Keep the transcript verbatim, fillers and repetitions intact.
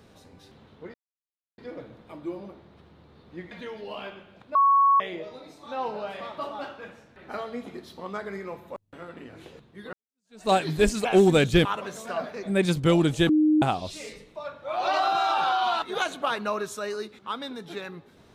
What are you doing? I'm doing one. You can do one. No way. No way. I don't need to get spun. I'm not going to get no fucking hernia. You're gonna just like, this is all their gym. Out of his stomach. And they just build a gym house. You guys have probably noticed lately, I'm in the gym